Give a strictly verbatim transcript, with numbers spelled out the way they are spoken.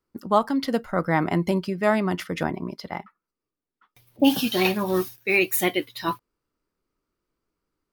Welcome to the program, and thank you very much for joining me today. Thank you, Diana. We're very excited to talk.